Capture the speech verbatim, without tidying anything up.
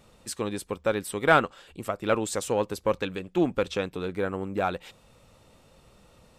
Riescono di esportare il suo grano, infatti la Russia a sua volta esporta il ventuno per cento del grano mondiale.